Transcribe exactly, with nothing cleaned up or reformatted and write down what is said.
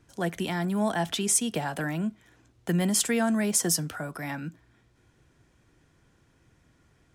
like the annual F G C gathering, the Ministry on Racism program,